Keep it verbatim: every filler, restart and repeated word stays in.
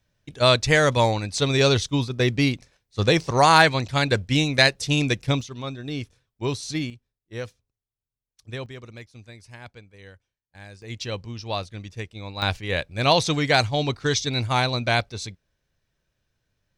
uh, Terrebonne and some of the other schools that they beat. So they thrive on kind of being that team that comes from underneath. We'll see if they'll be able to make some things happen there as H L Bourgeois is going to be taking on Lafayette. And then also we got Houma Christian and Highland Baptist.